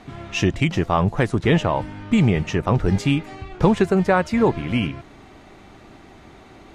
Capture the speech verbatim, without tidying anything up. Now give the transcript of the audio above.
使体脂肪快速减少，避免脂肪囤积，同时增加肌肉比例。